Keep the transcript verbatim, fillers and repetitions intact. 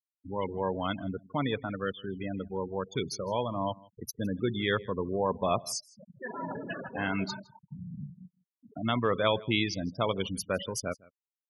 World War One, and the twentieth anniversary of the end of World War Two. So all in all, it's been a good year for the war buffs. And a number of L Ps and television specials have